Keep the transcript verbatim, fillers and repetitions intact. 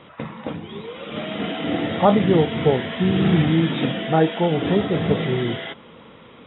阿鼻子をこう、キーッ、マイクをフェイクしてくる。